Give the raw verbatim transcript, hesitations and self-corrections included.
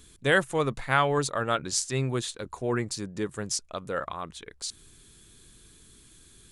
Therefore, the powers are not distinguished according to the difference of their objects.